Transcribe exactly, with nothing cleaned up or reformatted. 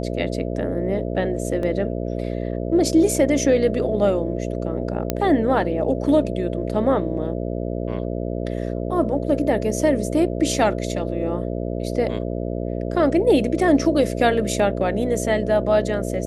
gerçekten hani ben de severim. Ama işte lisede şöyle bir olay olmuştu kanka. Ben var ya okula gidiyordum, tamam mı? Abi okula giderken serviste hep bir şarkı çalıyor. İşte kanka neydi? Bir tane çok efkarlı bir şarkı vardı. Yine Selda Bağcan ses.